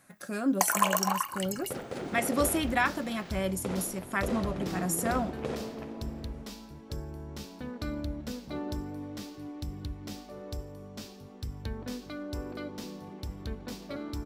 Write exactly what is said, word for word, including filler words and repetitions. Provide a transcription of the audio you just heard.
marcando, assim, algumas coisas. Mas se você hidrata bem a pele, se você faz uma boa preparação...